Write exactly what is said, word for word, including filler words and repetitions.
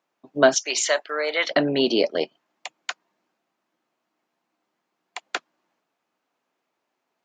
must be separated immediately.